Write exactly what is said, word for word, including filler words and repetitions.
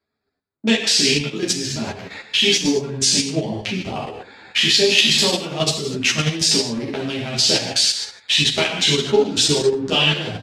Next scene, Liz is back. She's the woman in scene one, Keep Up. She says she's told her husband the train story and they have sex. She's back to record the story with Diana.